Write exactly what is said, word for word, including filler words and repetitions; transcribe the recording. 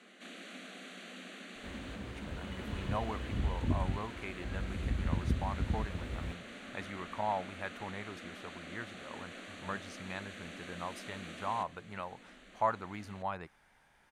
If we know where people are located, then we can, you know, respond accordingly. I mean, as you recall, we had tornadoes here several years ago, and emergency management did an outstanding job. But, you know, part of the reason why they